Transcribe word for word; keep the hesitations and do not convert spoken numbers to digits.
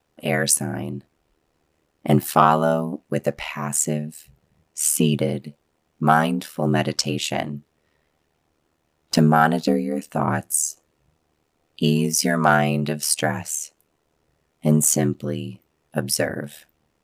air sign and follow with a passive, seated, mindful meditation to monitor your thoughts, ease your mind of stress, and simply observe.